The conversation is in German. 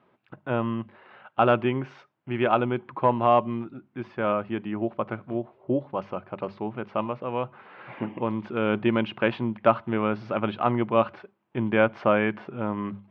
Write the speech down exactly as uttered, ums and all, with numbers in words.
Ähm, allerdings, wie wir alle mitbekommen haben, ist ja hier die Hochwasser, Hochwasserkatastrophe, jetzt haben wir es aber. Und äh, dementsprechend dachten wir, es ist einfach nicht angebracht, in der Zeit ähm,